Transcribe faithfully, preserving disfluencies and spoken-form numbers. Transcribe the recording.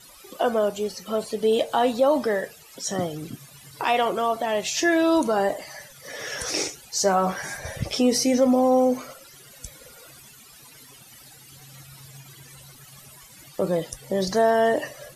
emoji is supposed to be a yogurt thing. I don't know if that is true, but so can you see them all? Okay, there's that.